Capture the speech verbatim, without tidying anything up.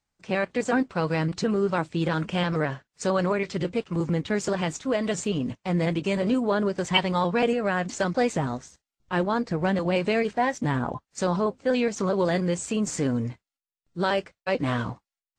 Characters aren't programmed to move our feet on camera, so in order to depict movement Ursula has to end a scene, and then begin a new one with us having already arrived someplace else. I want to run away very fast now, so hopefully Ursula will end this scene soon. Like, right now.